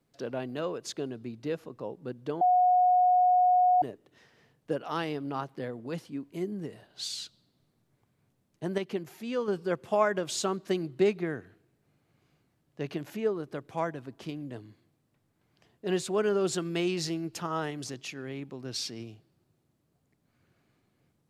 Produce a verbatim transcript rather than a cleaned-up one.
I know it's going to be difficult, but don't it that I am not there with you in this. And they can feel that they're part of something bigger. They can feel that they're part of a kingdom. And it's one of those amazing times that you're able to see.